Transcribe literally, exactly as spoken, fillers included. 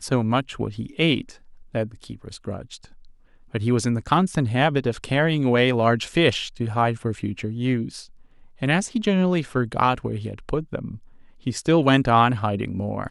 so much what he ate that the keepers grudged. But he was in the constant habit of carrying away large fish to hide for future use, and as he generally forgot where he had put them, he still went on hiding more.